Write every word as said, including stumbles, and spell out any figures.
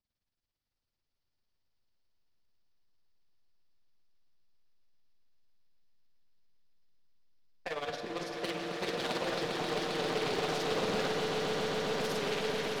Eu acho que você tem que